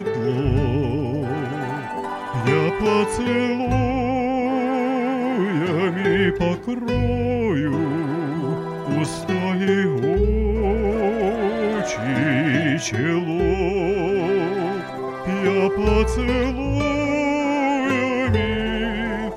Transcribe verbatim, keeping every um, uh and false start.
Я поцелуями покрою пустые очи и чело. Я поцелуями